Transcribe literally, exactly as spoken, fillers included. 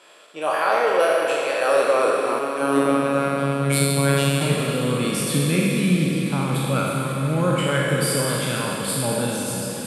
You know, how you're leveraging an Alibaba, not Alibaba e-commerce supply chain capabilities to make the e-commerce platform a more attractive selling channel for small businesses.